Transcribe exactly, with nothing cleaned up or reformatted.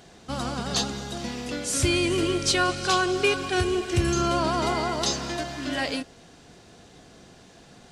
Xin cho con biết ơn thưa lạy